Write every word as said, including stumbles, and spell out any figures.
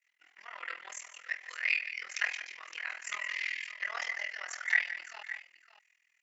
one of the most impactful. Like, it was life changing for me. Lah. So, you know, what happened, I was crying because